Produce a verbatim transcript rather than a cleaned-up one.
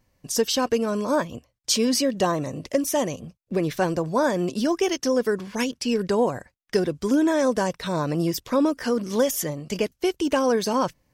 of shopping online. Choose your diamond and setting. When you find the one, you'll get it delivered right to your door. Go to Blue Nile dot com and use promo code LISTEN to get fifty dollars off.